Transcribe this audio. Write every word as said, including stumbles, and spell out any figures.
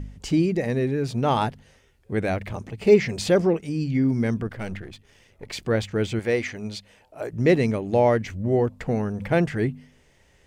and it is not without complication. Several E U member countries expressed reservations, admitting a large war-torn country